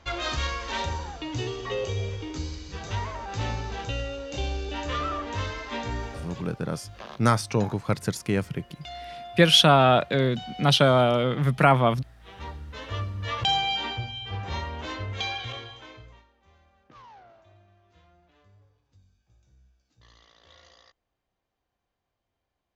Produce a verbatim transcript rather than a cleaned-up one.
W ogóle teraz nas, członków harcerskiej Afryki. Pierwsza y, nasza wyprawa w